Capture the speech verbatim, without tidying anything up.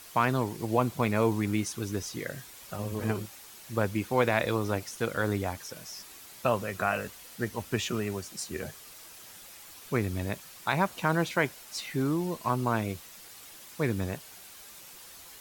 final one point oh release was this year. Oh, really? But before that, it was like still early access. Oh, they got it. Like officially, it was this year. Wait a minute. I have Counter-Strike two on my... Wait a minute.